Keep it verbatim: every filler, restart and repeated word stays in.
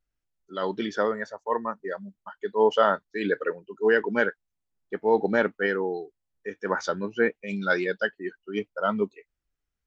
la he utilizado en esa forma, digamos, más que todo, o sea, sí, le pregunto qué voy a comer, qué puedo comer, pero este, basándose en la dieta que yo estoy esperando, que